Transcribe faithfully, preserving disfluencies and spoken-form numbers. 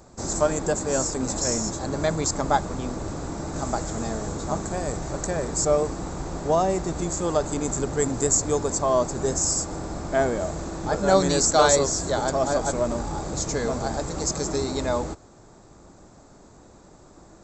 It's funny, definitely how things yes. change. And the memories come back when you come back to an area. Okay, okay. So, why did you feel like you needed to bring this your guitar to this area? I've known I mean, these guys. Yeah, I, I, I, it's true. I, I think it's because the you know.